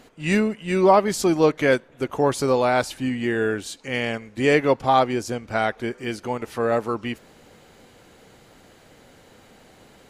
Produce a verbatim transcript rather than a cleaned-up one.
You you obviously look at the course of the last few years, and Diego Pavia's impact is going to forever be